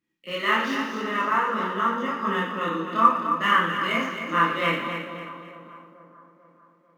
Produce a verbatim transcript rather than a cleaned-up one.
El álbum fue grabado en Londres con el productor Dan Les McGregor.